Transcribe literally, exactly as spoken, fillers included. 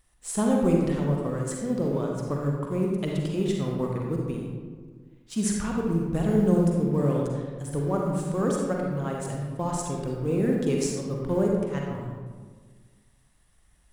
Celebrated, however, as Hilda was for her great educational work at Whitby, she's probably better known to the world as the one who first recognized and fostered the rare gifts of the poet Cranmer.